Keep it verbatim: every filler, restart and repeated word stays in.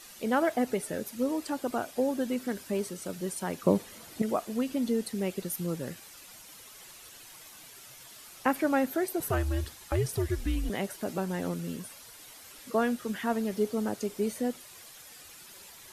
In other episodes, we will talk about all the different phases of this cycle and what we can do to make it smoother. After my first assignment, I started being an expat by my own means, going from having a diplomatic visa